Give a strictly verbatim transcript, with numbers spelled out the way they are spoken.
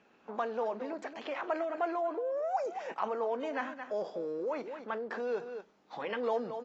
บอลโลนไม่รู้จักตะเกียบบอลโลนบอลโลนอุ้ยบอลโลนนี่นะโอ้โหมันคือหอยนางรม